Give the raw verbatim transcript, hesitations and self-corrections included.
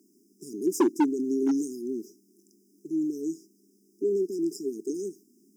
อ่านหนังสือพิมพ์วันนี้ยังดูไหมเรื่องการมีข่าวแล้ว